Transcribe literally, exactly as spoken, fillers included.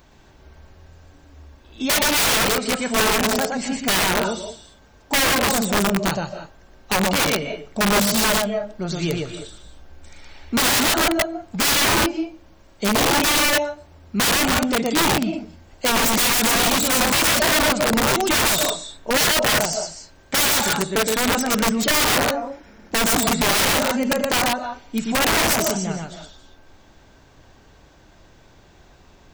y aquellos que fueron sacrificados contra su voluntad, aunque conocían los griegos. Mahan Gandhi, Emilia, Martin Luther King, en de muchas otras casos de personas que lucharon por sus ideales de libertad y fueron asesinados.